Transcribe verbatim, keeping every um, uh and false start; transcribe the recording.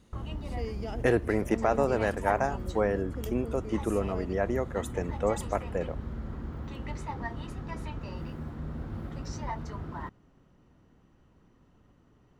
El Principado de Vergara fue el quinto título nobiliario que ostentó Espartero.